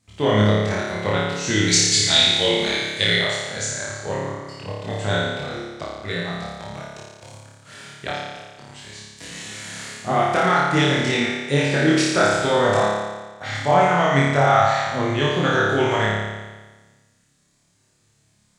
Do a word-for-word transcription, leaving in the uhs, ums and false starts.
tuomita, että hänet on todettu syylliseksi näihin kolmeen eri asteeseen ja kuolema luottamuksen tai lievän tappoon tai tappoon. Ja siis. Uh, tämä tietenkin ehkä yksittäistä tuomita painavammin tämä on jonkun näkökulma, niin